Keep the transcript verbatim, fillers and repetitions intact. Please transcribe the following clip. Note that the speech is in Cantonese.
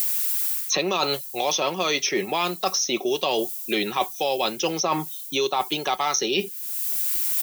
請問我想去荃灣德士古道聯合貨運中心，要搭邊架巴士？